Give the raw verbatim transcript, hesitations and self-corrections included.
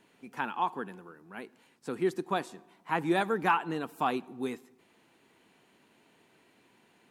get kind of awkward in the room, right? So here's the question. Have you ever gotten in a fight with